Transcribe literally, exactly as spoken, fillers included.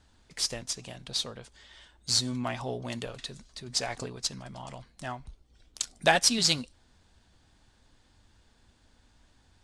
extents again to sort of zoom my whole window to, to exactly what's in my model. Now, that's using